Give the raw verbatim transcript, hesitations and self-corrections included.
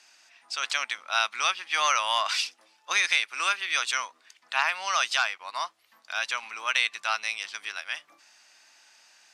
Soကျွန်တော်အဲဘလို့ဖြစ်ပြောတော့ Okay okay ဘလို့ဖြစ်ပြောကျွန်တော် diamond တော့ရပြီပေါ့နော်အဲကျွန်တော်မလိုရတဲ့ data နဲ့ငယ်လွှတ်ပြလိုက်မယ်